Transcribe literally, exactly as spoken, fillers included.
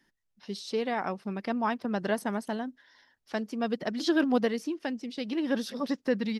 في الشارع او في مكان معين في مدرسة مثلا، فانت ما بتقابليش غير مدرسين، فانت مش هيجيلك غير شغل التدريس.